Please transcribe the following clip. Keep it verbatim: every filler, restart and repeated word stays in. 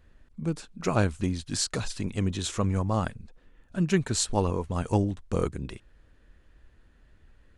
But drive these disgusting images from your mind, and drink a swallow of my old Burgundy.